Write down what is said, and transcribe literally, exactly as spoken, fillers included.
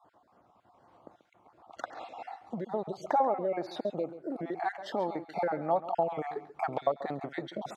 We will discover very soon that we actually care not only about individuals